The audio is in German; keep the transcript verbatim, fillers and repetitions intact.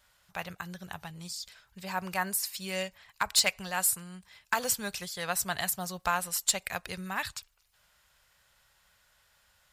bei dem anderen aber nicht. Und wir haben ganz viel abchecken lassen, alles Mögliche, was man erstmal so Basis-Check-up eben macht.